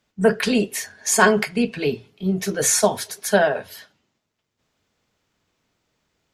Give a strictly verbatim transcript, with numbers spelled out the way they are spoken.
The cleat sank deeply into the soft turf.